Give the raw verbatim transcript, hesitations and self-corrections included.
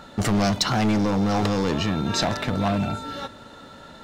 from a tiny little mill village in South Carolina.